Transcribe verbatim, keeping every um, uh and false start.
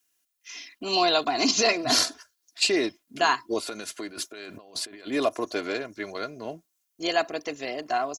Nu mă uit la bani, exact, da. Ce da. o să ne spui despre nou serial? E la ProTV, în primul rând, nu? E la ProTV, da, o